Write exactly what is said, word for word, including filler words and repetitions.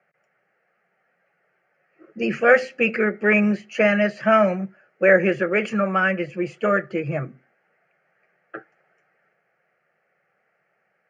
The first speaker brings Channis home, where his original mind is restored to him.